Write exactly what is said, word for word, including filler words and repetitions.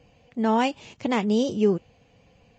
น้อยขณะนี้อยู่